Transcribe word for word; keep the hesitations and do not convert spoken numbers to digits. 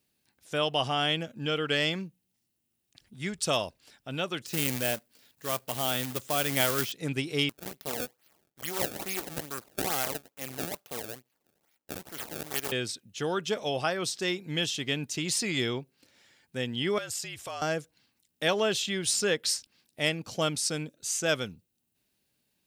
fell behind Notre Dame. Utah, another team that dropped behind the Fighting Irish in the A P poll. U S C at number five and more poll. It is Georgia, Ohio State, Michigan, T C U, then U S C five, L S U six, and Clemson seven.